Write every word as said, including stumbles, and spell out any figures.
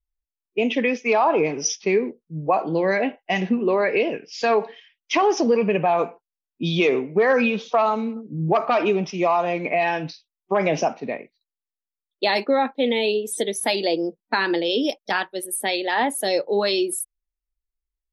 introduce the audience to what Laura and who Laura is. So tell us a little bit about you. Where are you from? What got you into yachting? And bring us up to date. Yeah, I grew up in a sort of sailing family. Dad was a sailor, so always